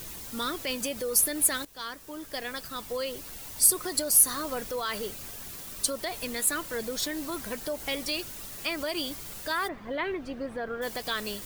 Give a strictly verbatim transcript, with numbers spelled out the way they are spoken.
मां पंहिंजे दोस्तनि सां कारपूल करण खां पोइ सुख जो साह वरितो आहे, छो त इन सां प्रदूषण बि घटि थो फैलिजे ऐं वरी कार हलाइण जी बि ज़रूरत कान्हे।